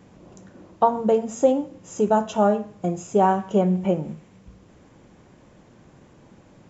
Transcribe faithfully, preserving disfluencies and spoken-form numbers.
Ong Beng Seng Siva Choy and Seah Kian Peng